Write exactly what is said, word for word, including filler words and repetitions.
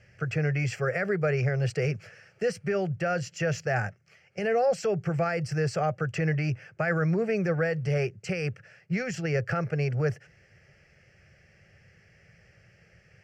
opportunities for everybody here in the state. This bill does just that. And it also provides this opportunity by removing the red tape, usually accompanied with